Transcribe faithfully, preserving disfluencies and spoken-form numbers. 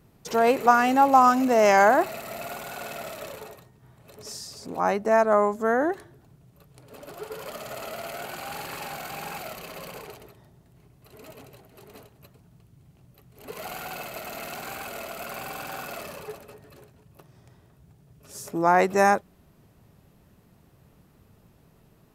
Straight line along there. Slide that over. Slide that